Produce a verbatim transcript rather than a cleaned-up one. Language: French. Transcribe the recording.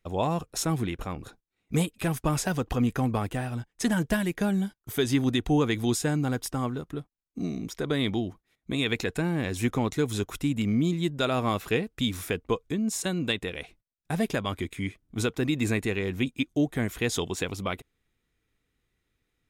avoir sans vous les prendre. Mais quand vous pensez à votre premier compte bancaire, tu sais, dans le temps à l'école, là, vous faisiez vos dépôts avec vos scènes dans la petite enveloppe. Là. Hum, c'était bien beau. Mais avec le temps, ce vieux compte-là vous a coûté des milliers de dollars en frais, puis vous ne faites pas une scène d'intérêt. Avec la Banque Q, vous obtenez des intérêts élevés et aucun frais sur vos services bancaires.